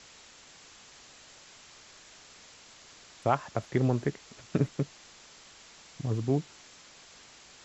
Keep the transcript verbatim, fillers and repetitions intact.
صح، تفكير منطقي. مظبوط.